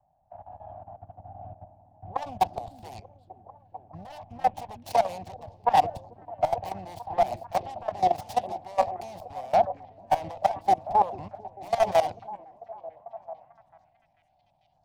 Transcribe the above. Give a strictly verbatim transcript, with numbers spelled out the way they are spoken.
Wonderful scenes. Not much of a change at the front uh, in this race. Everybody is sitting there, is there, and that's important. Yellow